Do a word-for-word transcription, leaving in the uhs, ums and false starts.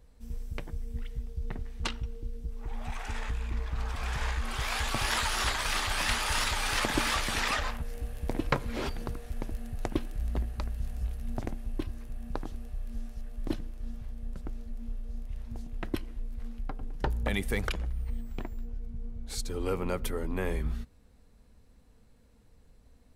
Anything? Still living up to her name.